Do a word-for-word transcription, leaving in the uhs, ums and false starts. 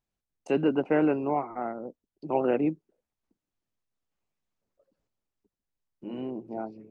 تصدق ده فعلا نوع نوع غريب. امم يعني